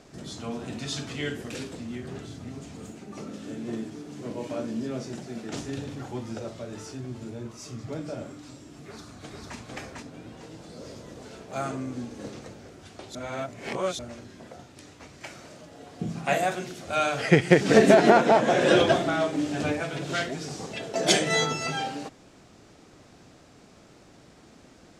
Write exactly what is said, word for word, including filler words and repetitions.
Stolen and disappeared for fifty years. Ele foi roubado em mil novecentos e trinta e seis e ficou desaparecido durante cinquenta anos. Um, uh, was, uh, I haven't, uh, um, and I haven't practiced.